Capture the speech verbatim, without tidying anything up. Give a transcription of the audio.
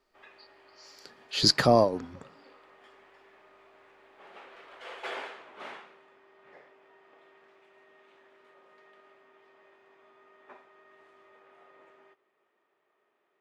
She's calm.